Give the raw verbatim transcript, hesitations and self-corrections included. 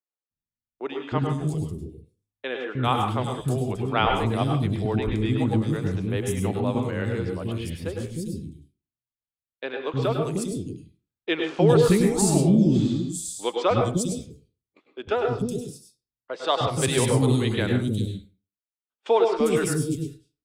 What are you comfortable with? And if you're not comfortable with rounding up and deporting illegal immigrants, then maybe you don't love America as much as you say. And it looks ugly. Enforcing rules looks ugly. It does. I saw some video over the weekend. Full disclosure,